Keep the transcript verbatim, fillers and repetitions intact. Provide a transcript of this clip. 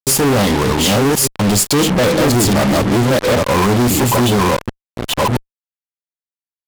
universal language, understood by everyone. We were already for